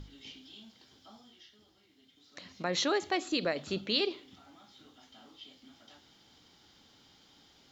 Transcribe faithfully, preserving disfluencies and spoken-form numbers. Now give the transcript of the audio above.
большое спасибо теперь